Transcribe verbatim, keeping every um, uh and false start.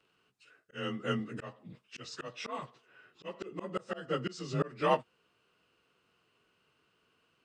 and and got just got shot. Not the, not the fact that this is her job.